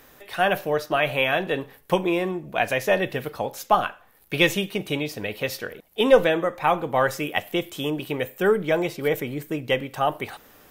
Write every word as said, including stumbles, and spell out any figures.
kind of forced my hand and put me in, as I said, a difficult spot, because he continues to make history. In November, Pau Gabarsi, at fifteen, became the third youngest UEFA Youth League debutant behind